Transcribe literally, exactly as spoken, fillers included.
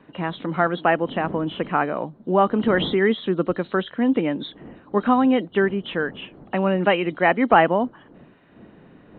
Cast from Harvest Bible Chapel in Chicago. Welcome to our series through the book of First Corinthians. We're calling it Dirty Church. I want to invite you to grab your Bible,